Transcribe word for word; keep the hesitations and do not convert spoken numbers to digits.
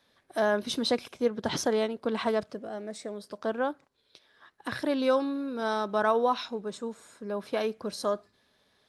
آه، مفيش مشاكل كتير بتحصل، يعني كل حاجة بتبقى ماشية مستقرة. اخر اليوم آه، بروح وبشوف لو في اي كورسات